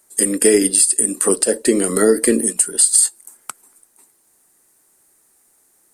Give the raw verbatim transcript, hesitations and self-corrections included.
engaged in protecting American interests.